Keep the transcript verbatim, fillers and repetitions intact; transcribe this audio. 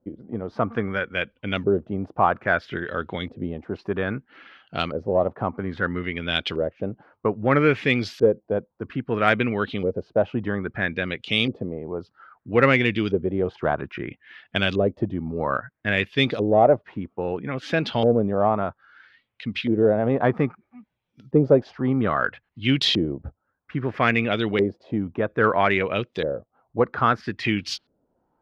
you know, something that, that a number of Dean's podcasts are, are going to be interested in, um, as a lot of companies are moving in that direction. But one of the things that that the people that I've been working with, especially during the pandemic, came to me was, what am I going to do with a video strategy? And I'd like to do more. And I think a lot of people, you know, sent home and you're on a computer. And I mean, I think things like StreamYard, YouTube, people finding other ways to get their audio out there. What constitutes